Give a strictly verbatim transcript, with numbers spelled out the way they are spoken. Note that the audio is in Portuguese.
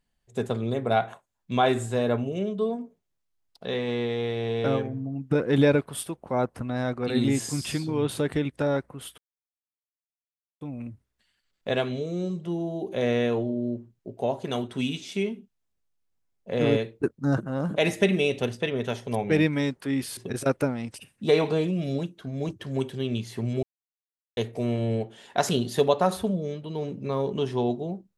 tentando lembrar. Mas era mundo. É, o é, mundo, ele era custo quatro, né? Agora ele continuou, Isso. só que ele tá custo um. Era mundo. É, o, o Cork, não, o Twitch. Eu- É, Aham. era experimento, era experimento, acho que o nome. Experimento isso, exatamente. E aí eu ganhei muito, muito, muito no início. Muito, é com. Assim, se eu botasse o mundo no, no, no jogo.